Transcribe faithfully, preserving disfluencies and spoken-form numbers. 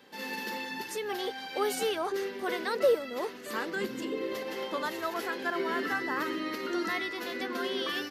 チムに美味しいよ。これなんて言うの？サンドイッチ。隣のおばさんからもらったんだ。隣で寝てもいい？